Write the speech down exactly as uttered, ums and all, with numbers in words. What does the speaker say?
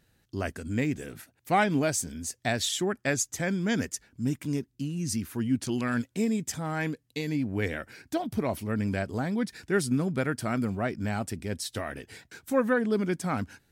Like a native, find lessons as short as ten minutes, making it easy for you to learn anytime, anywhere. Don't put off learning that language. There's no better time than right now to get started. For a very limited time,